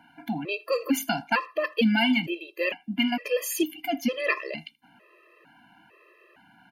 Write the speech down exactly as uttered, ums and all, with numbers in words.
con questa tappa e maglia di leader della classifica generale.